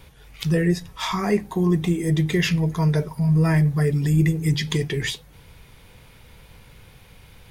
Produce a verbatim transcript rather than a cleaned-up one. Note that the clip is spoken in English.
There is high quality educational content online by leading educators.